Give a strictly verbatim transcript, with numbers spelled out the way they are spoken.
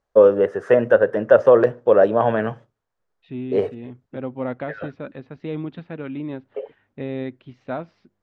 de sesenta, setenta soles, por ahí más o menos. Sí, Eh, sí, pero por acá sí, esa, esa sí hay muchas aerolíneas. Eh, quizás